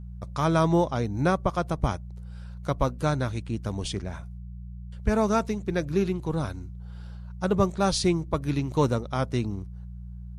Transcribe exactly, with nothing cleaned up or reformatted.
Akala mo ay napakatapat kapag ka nakikita mo sila. Pero ang ating pinaglilingkuran, ano bang klaseng paglilingkod ang ating